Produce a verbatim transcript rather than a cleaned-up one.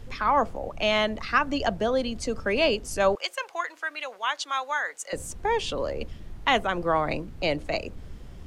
powerful and have the ability to create. So it's important for me to watch my words, especially as I'm growing in faith.